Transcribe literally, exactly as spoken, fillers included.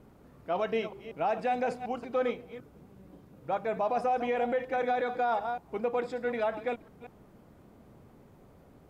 కాబట్టి రాజ్యాంగ స్ఫూర్తితోని doctor Babasaheb BR Ambedkar గారి యొక్క పొందుపరిచినటువంటి ఆర్టికల్